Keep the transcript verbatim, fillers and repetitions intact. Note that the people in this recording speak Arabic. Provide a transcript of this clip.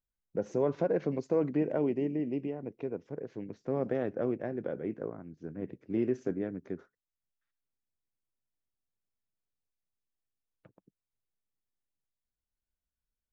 بس هو الفرق في المستوى كبير قوي. ليه ليه ليه بيعمل كده؟ الفرق في المستوى بعد قوي، الاهلي بقى بعيد قوي عن الزمالك، ليه لسه بيعمل كده؟